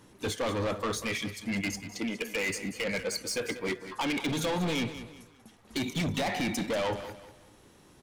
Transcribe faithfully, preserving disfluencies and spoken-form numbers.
the struggles that First Nations communities continue to face in Canada specifically. I mean, it was only a few decades ago